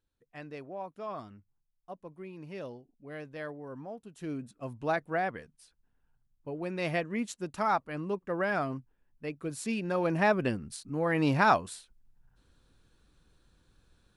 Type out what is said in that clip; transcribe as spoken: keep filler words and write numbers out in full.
and they walked on up a green hill where there were multitudes of black rabbits. But when they had reached the top and looked around, they could see no inhabitants, nor any house.